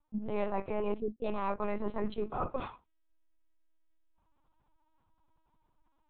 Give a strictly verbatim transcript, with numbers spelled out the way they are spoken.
De verdad que decepcionada con esa salchipapa.